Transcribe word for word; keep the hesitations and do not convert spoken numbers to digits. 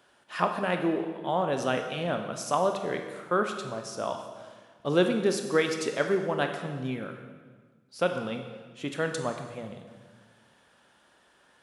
How can I go on as I am, a solitary curse to myself, a living disgrace to everyone I come near? Suddenly, she turned to my companion.